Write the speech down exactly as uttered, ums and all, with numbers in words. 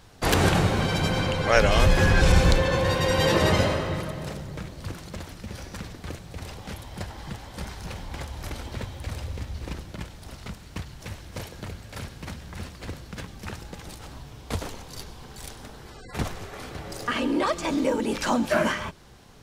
Right on. I'm not a lowly compromise.